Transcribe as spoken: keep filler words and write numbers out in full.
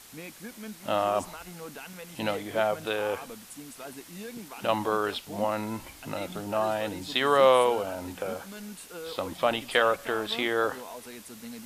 Uh, you know, you have the numbers one through nine and zero, and uh, some funny characters here.